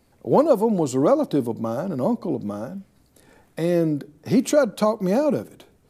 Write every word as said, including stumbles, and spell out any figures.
One of them was a relative of mine, an uncle of mine, and he tried to talk me out of it.